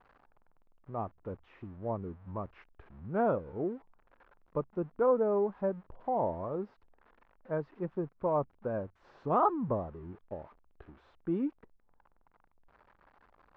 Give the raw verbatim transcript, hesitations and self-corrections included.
Not that she wanted much to know, but the dodo had paused, as if it thought that somebody ought to speak.